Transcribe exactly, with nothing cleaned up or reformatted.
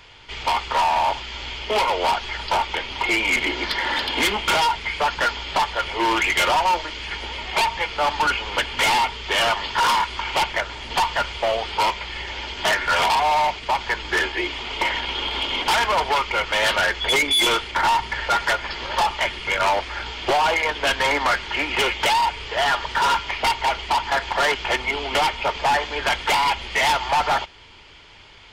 Fuck off. Wanna watch fucking T V. You cocksucking fucking whores, you got all these fucking numbers in the goddamn cocksucking fucking phone book, and they're all fucking busy. I'm a working man, I pay your cocksucking fucking bill. Why in the name of Jesus goddamn cocksucking fucking Christ can you not supply me the goddamn mother